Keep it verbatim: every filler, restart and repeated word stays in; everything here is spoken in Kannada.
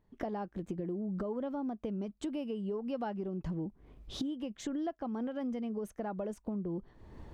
ಕಲಾಕೃತಿಗಳು ಗೌರವ ಮತ್ತು ಮೆಚ್ಚುಗೆಗೆ ಯೋಗ್ಯವಾಗಿರುವಂಥವು. ಹೀಗೆ ಕ್ಷುಲ್ಲಕ ಮನರಂಜನೆಗೋಸ್ಕರ ಬಳಸ್ಕೊಂಡು